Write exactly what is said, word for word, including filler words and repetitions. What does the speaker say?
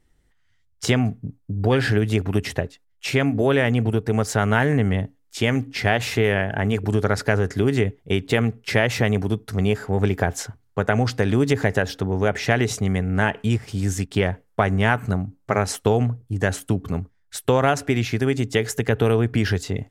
тем больше люди их будут читать. Чем более они будут эмоциональными, тем чаще о них будут рассказывать люди, и тем чаще они будут в них вовлекаться. Потому что люди хотят, чтобы вы общались с ними на их языке, понятном, простом и доступном. Сто раз пересчитывайте тексты, которые вы пишете.